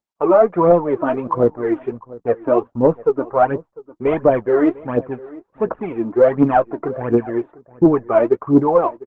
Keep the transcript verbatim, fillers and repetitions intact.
A large oil refining corporation that sells most of the products made by various methods succeed in driving out the competitors who would buy the crude oil.